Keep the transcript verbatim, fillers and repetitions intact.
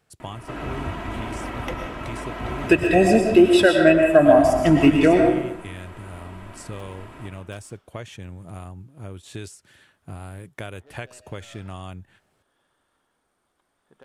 The desert takes our men from us, and they don't. And um, so, you know, that's the question. Um, I was just uh, got a text question on